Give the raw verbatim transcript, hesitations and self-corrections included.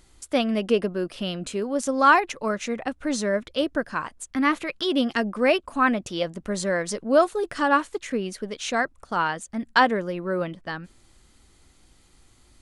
thing the Gigaboo came to was a large orchard of preserved apricots, and after eating a great quantity of the preserves, it willfully cut off the trees with its sharp claws and utterly ruined them.